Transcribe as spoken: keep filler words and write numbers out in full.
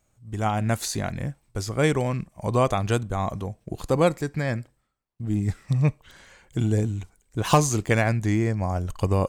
بيلعن نفسي يعني، بس غيرهم قضاة عن جد بيعقدوا. واختبرت الاثنين ب... الحظ اللي كان عندي مع القضاء